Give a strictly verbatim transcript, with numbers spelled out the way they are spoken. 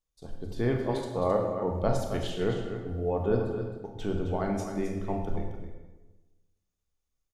Executive Oscar for Best Picture awarded to The Weinstein Company.